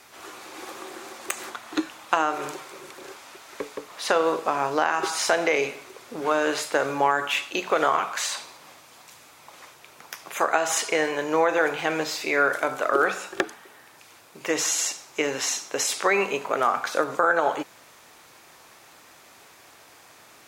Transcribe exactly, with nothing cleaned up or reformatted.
Um, so uh, last Sunday was the March equinox for us in the northern hemisphere of the earth. This is the spring equinox, or vernal equinox.